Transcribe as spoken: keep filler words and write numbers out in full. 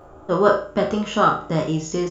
the word betting shop, there is this